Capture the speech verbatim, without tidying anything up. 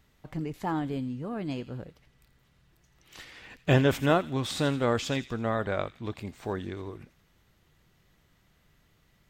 can be found in your neighborhood. And if not, we'll send our Saint Bernard out looking for you.